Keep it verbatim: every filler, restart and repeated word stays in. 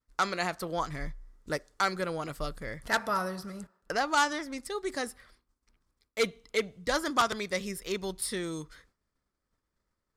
I'm gonna have to want her. Like, I'm gonna want to fuck her. That bothers me. That bothers me too, because it it doesn't bother me that he's able to